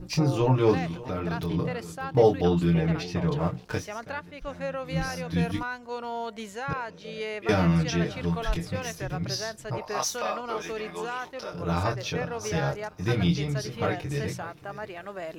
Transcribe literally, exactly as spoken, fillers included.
için zorlu yolculuklarla dolu, bol bol dönem işleri olan kasisler düzlük bir an önce yol tüketmek istediğimiz ama rahatça seyahat edemeyeceğimizi fark ederek